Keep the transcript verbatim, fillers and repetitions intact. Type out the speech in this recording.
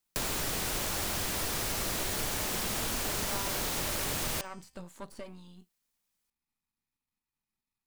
v rámci toho focení.